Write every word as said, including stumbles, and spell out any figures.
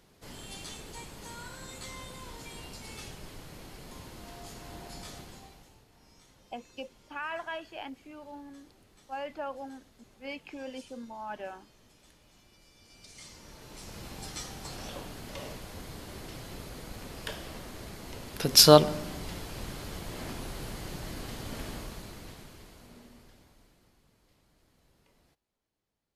Es gibt zahlreiche Entführungen, Folterungen und willkürliche Morde. اتصال.